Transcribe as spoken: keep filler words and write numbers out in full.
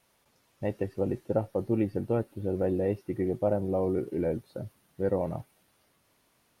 Näiteks valiti rahva tulisel toetusel välja Eesti kõige parem laul üleüldse - Verona.